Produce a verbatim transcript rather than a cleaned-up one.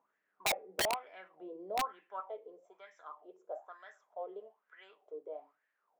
but there have been no reported incidents of its customers falling prey to them.